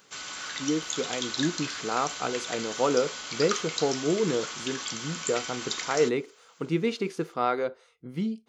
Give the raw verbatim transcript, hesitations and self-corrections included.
Spielt für einen guten Schlaf alles eine Rolle? Welche Hormone sind wie daran beteiligt? Und die wichtigste Frage, wie